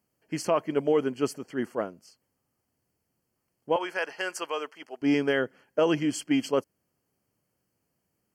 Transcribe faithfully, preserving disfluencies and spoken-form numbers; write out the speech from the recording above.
He's talking to more than just the three friends. While we've had hints of other people being there, Elihu's speech lets